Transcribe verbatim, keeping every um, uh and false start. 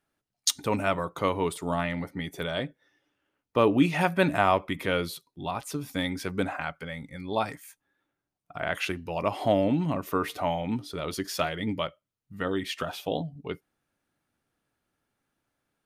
Don't have our co-host Ryan with me today, but we have been out because lots of things have been happening in life. I actually bought a home, our first home, so that was exciting, but very stressful with